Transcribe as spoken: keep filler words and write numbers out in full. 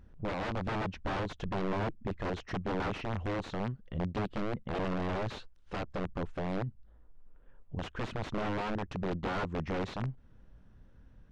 where all the village bells to be mute, because tribulation wholesome, and Deacon Ananias thought them profane? Was Christmas no longer to be a day of rejoicing?